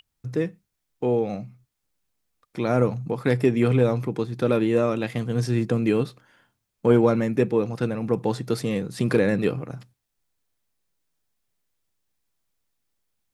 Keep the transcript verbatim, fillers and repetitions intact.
O, claro, ¿vos crees que Dios le da un propósito a la vida o la gente necesita un Dios? O igualmente podemos tener un propósito sin, sin creer en Dios, ¿verdad?